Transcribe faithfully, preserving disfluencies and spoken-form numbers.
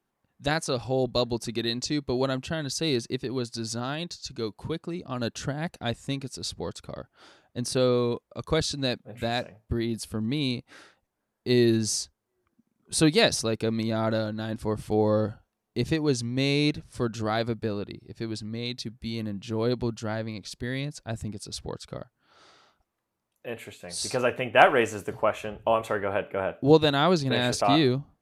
that's a whole bubble to get into. But what I'm trying to say is if it was designed to go quickly on a track, I think it's a sports car. And so a question that that breeds for me is, so yes, like a Miata nine forty-four, if it was made for drivability, if it was made to be an enjoyable driving experience, I think it's a sports car. Interesting. Because I think that raises the question. Oh, I'm sorry. Go ahead. Go ahead. Well, then I was going to ask you,